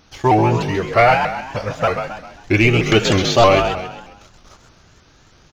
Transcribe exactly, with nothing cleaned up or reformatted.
throw into your pack. It even fits inside.